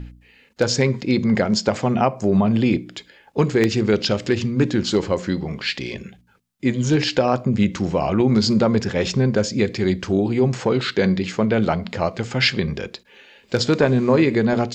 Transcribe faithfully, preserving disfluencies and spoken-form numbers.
Das hängt eben ganz davon ab, wo man lebt und welche wirtschaftlichen Mittel zur Verfügung stehen. Inselstaaten wie Tuvalu müssen damit rechnen, dass ihr Territorium vollständig von der Landkarte verschwindet. Das wird eine neue Generation